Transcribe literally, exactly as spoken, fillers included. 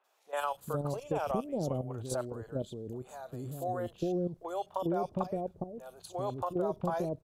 Now, for now, clean out on these oil water separators, we have a four inch oil pump out pipe. Now, this oil pump out pipe